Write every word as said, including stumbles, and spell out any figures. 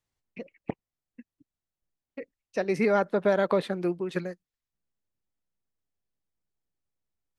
चल इसी बात पे पहला क्वेश्चन तू पूछ ले।